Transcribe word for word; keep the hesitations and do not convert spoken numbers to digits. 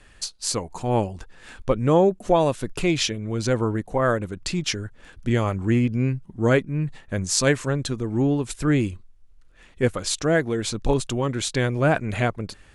so-called, but no qualification was ever required of a teacher beyond readin', writin', and cipherin' to the rule of three. If a straggler supposed to understand Latin happened